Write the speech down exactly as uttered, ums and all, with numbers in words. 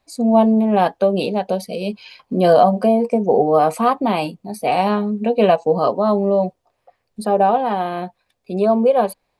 xung quanh, nên là tôi nghĩ là tôi sẽ nhờ ông cái cái vụ ờ, phát này, nó sẽ rất là phù hợp với ông luôn. Sau đó là thì như ông biết là